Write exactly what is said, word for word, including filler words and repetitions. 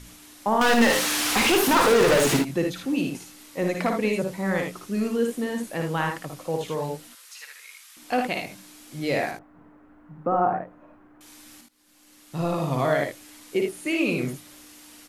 On, I guess not really the recipe, the tweet, and the company's apparent cluelessness and lack of cultural sensitivity. Okay. Yeah. But, oh, alright. It seems